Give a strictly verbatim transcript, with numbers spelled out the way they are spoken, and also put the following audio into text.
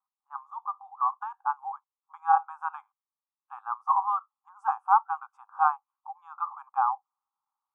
nhằm giúp các cụ đón Tết an vui, bình an bên gia đình. Để làm rõ hơn những giải pháp đang được triển khai cũng như các khuyến cáo,